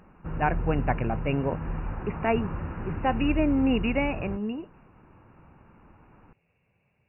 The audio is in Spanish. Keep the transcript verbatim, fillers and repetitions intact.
dar cuenta que la tengo, está ahí, está, vive en mí, vive en mí